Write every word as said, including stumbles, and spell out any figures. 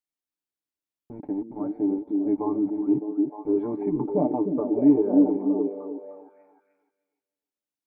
Ok, ouais, c'est c'est une des bonnes idées. Euh, j'ai aussi beaucoup entendu parler, euh,